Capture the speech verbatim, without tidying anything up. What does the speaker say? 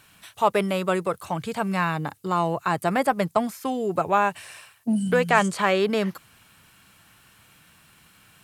พอเป็นในบริบทของที่ทำงานอ่ะเราอาจจะไม่จำเป็นต้องสู้แบบว่าด้วยการใช้เนม